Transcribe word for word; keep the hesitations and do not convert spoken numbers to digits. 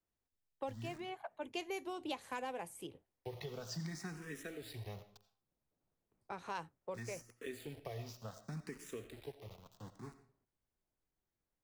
¿Por qué, via- por qué debo viajar a Brasil? Porque Brasil es, es alucinante. Ajá, ¿por qué? Es, es un país bastante exótico para nosotros.